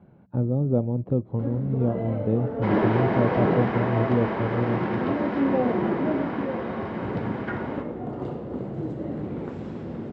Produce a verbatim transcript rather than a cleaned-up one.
از آن زمان تا کنون یائونده همچنین پایتخت جمهوری اسلامی ملی است.